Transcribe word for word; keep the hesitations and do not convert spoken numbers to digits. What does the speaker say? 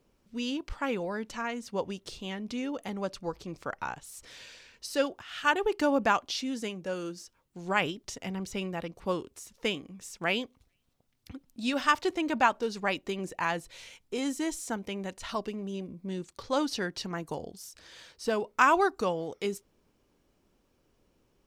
We prioritize what we can do and what's working for us. So how do we go about choosing those right, and I'm saying that in quotes, things, right? You have to think about those right things as, is this something that's helping me move closer to my goals? So our goal is